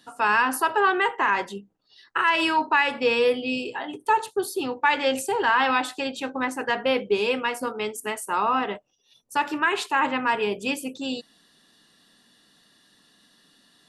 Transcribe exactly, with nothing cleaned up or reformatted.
faz só pela metade. Aí o pai dele, ele tá tipo assim, o pai dele, sei lá, eu acho que ele tinha começado a beber mais ou menos nessa hora. Só que mais tarde a Maria disse que